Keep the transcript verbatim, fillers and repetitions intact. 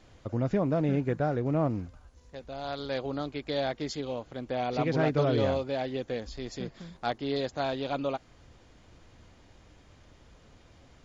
Vacunación, Dani, ¿qué tal, Egunon? ¿Qué tal, Egunon, Quique? Aquí sigo, frente al ambulatorio de Ayete. Sí, sí. Uh-huh. Aquí está llegando la...